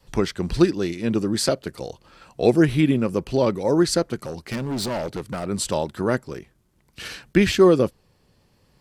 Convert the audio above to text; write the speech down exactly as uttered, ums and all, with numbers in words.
Push completely into the receptacle. Overheating of the plug or receptacle can result if not installed correctly. Be sure the